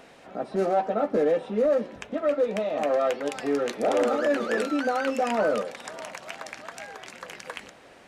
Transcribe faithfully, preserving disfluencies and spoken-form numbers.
I see her walking up there. There she is. Give her a big hand. All right, let's hear it. one hundred eighty-nine dollars.